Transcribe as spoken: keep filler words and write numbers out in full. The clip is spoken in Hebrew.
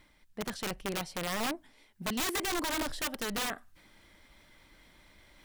בטח של הקהילה שלנו, ולי זה גם גורם לחשוב, אתה יודע,